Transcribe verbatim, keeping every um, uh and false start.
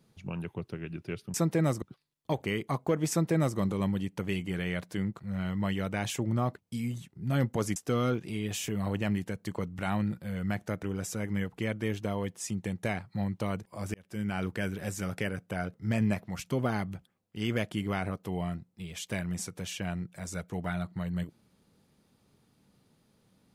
már gyakorlatilag egyetértünk. Viszont én azt Oké, okay, akkor viszont én azt gondolom, hogy itt a végére értünk mai adásunknak. Így nagyon pozitívtől, és ahogy említettük, ott Brown megtartó lesz a legnagyobb kérdés, de ahogy szintén te mondtad, azért náluk ezzel a kerettel mennek most tovább, évekig várhatóan, és természetesen ezzel próbálnak majd meg